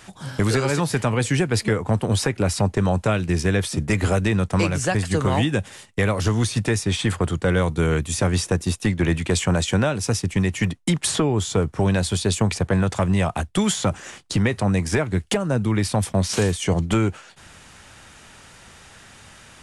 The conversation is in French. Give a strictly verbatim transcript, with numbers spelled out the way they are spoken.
Mais vous avez euh, raison, c'est un vrai sujet parce que quand on sait que la santé mentale des élèves s'est dégradée, notamment Exactement. la crise du Covid. Et alors, je vous citais ces chiffres tout à l'heure du service statistique de l'éducation nationale. Ça, c'est une étude Ipsos pour une association qui s'appelle Notre Avenir à tous, qui met en exergue qu'un adolescent français sur deux